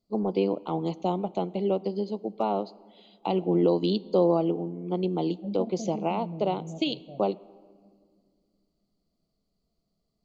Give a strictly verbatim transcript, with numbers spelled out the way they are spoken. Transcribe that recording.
Como te digo, aún estaban bastantes lotes desocupados, algún lobito, algún animalito Algún que se cosito arrastra, animalito, sí, cual,